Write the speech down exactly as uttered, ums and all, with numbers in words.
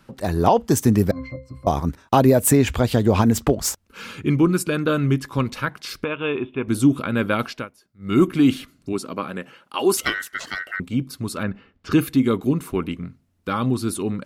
Erlaubt ist, in die Werkstatt zu fahren? A D A C-Sprecher Johannes Boos. In Bundesländern mit Kontaktsperre ist der Besuch einer Werkstatt möglich. Wo es aber eine Ausgangsbeschränkung gibt, muss ein triftiger Grund vorliegen. Da muss es um